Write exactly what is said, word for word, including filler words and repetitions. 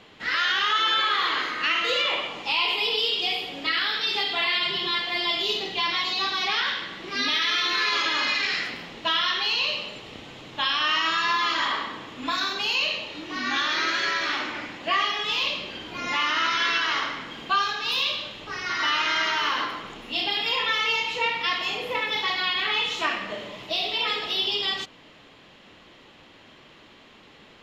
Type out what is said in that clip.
आती है? ऐसे ही जिस नाम में जब बड़ा की मात्रा लगी तो क्या बनेगा हमारा? नाम। का में का, मा में मा, रा में रा, पा में पा। ये बन गए हमारे अक्षर। अब इनसे हमें बनाना है शब्द। इनमें हम एक एक अक्षर